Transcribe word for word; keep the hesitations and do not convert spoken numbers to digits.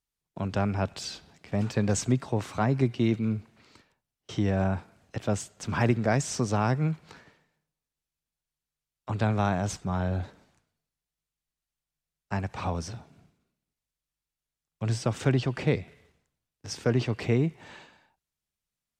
Und dann hat Quentin das Mikro freigegeben, hier etwas zum Heiligen Geist zu sagen. Und dann war erstmal eine Pause. Und es ist auch völlig okay. Es ist völlig okay.